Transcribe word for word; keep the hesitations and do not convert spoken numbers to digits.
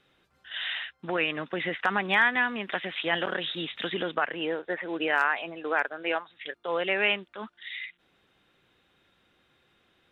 Bueno, pues esta mañana, mientras se hacían los registros y los barridos de seguridad en el lugar donde íbamos a hacer todo el evento,